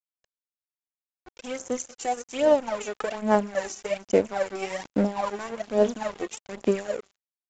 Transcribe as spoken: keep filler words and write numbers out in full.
Если сейчас сделана уже коронарная стентофория, неужели должно быть, что делать?